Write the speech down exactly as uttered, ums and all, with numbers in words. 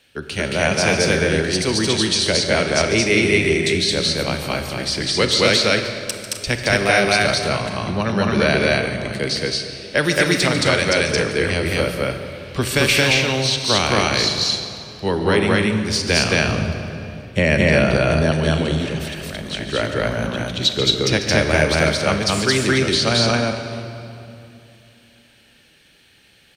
Or can't that's that editor. You can still reach, reach Skype out. It's eight eight eight, two seven five, five five six. Website, tech guy labs dot com. You want to remember that, that because, because everything we talk about it there, there we have uh, professional scribes who are writing, writing this down. down. And, and, uh, and that, that way you don't have to write. You drive around, around. Just go to tech guy labs dot com. It's free. There's sign up.